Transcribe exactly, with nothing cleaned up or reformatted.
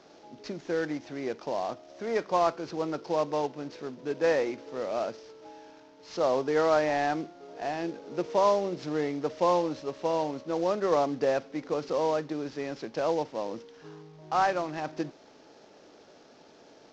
two thirty, three o'clock. three o'clock is when the club opens for the day for us. So there I am, and the phones ring, the phones, the phones. No wonder I'm deaf, because all I do is answer telephones. I don't have to